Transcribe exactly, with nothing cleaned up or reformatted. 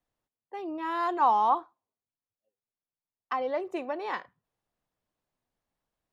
แต่งงานเหรอ? อันนี้เรื่องจริงเปล่าเนี่ย?